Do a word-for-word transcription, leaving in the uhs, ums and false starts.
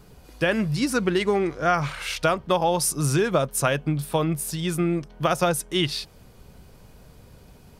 Denn diese Belegung ja, stammt noch aus Silberzeiten von Season, was weiß ich.